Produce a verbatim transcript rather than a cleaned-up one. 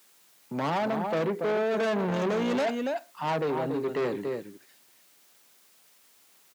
மானம் பறிபோற நிலையில ஆடை வந்துகிட்டே இருக்கு.